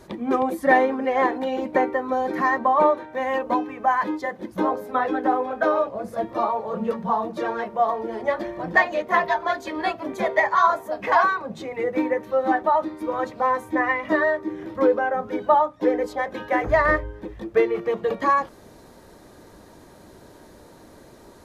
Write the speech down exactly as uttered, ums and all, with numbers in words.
นูใส่มันแน่นี่แต่แต่เมื่อท้ายบ้องเวลบ้องปีบาจัดสมองสมัยมาดองมาดองอ่อนใส่พองอ่อนยมพองจังไอ้บ้องเนื้อยังมันตั้งใจทางกับมันชิมเล่นกันเจ็ดแต่อ้อสักคำมันชินดีได้เพื่อไอ้บ้องสมองชิบาสไนฮะรวยบารมีบ้องเป็นในชาติปีกายาเป็นในเติมตึงทัก